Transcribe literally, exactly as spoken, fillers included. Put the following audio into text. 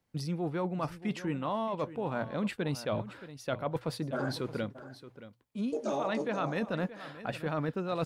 desenvolver alguma feature nova, porra, é um diferencial. Você acaba facilitando o seu trampo. E falar em ferramenta, né? As ferramentas, elas